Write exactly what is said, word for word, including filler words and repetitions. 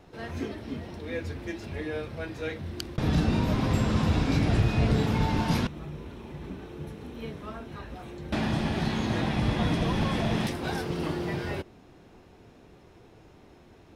We had some kids in here on Wednesday.